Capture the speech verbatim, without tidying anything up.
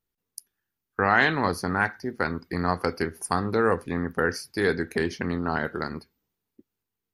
Ryan was an active and innovative funder of university education in Ireland.